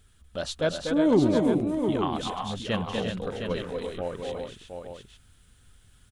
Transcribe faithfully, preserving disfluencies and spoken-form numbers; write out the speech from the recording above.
That's, that's, that's true, he asked in a gentle, gentle voice.